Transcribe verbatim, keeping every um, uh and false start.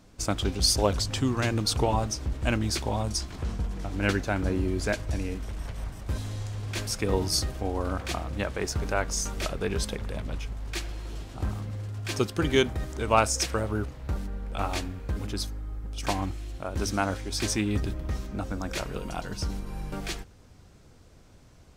Essentially just selects two random squads, enemy squads, um, and every time they use any skills or um, yeah, basic attacks, uh, they just take damage. Um, so it's pretty good. It lasts forever, um, which is strong. Uh, it doesn't matter if you're C C'd, nothing like that really matters.